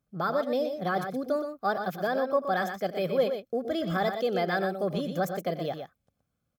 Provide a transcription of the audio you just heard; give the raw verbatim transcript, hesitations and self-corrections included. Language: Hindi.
बाबर ने राजपूतों और अफगानों को परास्त करते हुए ऊपरी भारत के मैदानों को भी ध्वस्त कर दिया।